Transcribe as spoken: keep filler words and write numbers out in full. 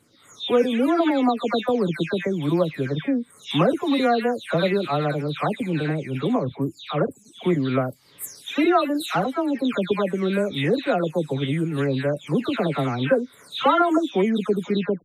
ஒரு நிறுவனமயமாக்கப்பட்ட ஒரு திட்டத்தை உருவாக்கியதற்கு மறுக்க முடியாத தடவியல் ஆதாரங்கள் காட்டுகின்றன என்றும் அவர் அவர் கூறியுள்ளார். சிரியாவில் அரசாங்கத்தின் கட்டுப்பாட்டில் உள்ள மேற்கு அலப்போ பகுதியில் நுழைந்த நூற்றுக்கணக்கான ஆண்கள் காணாமல் போயிருப்பது குறித்த